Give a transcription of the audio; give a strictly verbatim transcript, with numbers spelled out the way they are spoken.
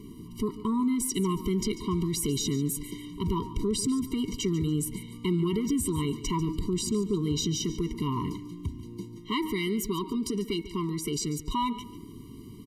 for honest and authentic conversations about personal faith journeys and what it is like to have a personal relationship with God. Hi friends, welcome to the Faith Conversations podcast.